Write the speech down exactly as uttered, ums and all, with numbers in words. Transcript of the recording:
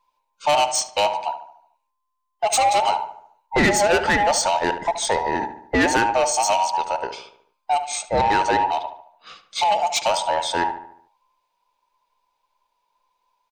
Fartsdato. Açıcı. Hizmetine sahip konsolu izinde sansıdır. Üç yıldır. Sonuç kesmesi.